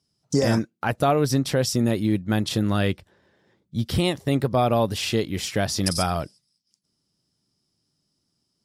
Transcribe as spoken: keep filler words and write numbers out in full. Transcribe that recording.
Yeah. And I thought it was interesting that you'd mentioned, like, you can't think about all the shit you're stressing about